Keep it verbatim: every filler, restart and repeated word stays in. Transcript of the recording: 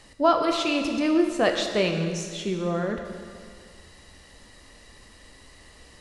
"What was she to do with such things?" she roared.